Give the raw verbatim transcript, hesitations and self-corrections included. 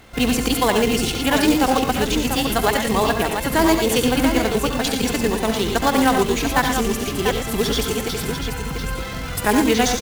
Превысит три с половиной тысячи. При рождении второго и последующих детей заплатят без малого пять. Социальная пенсия инвалидам первой группы почти триста девяносто рублей. Доплата неработающим старше семидесяти пяти лет свыше шестидесяти шести. В стране в ближайших